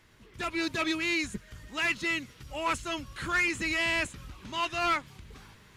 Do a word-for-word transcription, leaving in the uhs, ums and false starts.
W W E's legend, awesome, crazy ass mother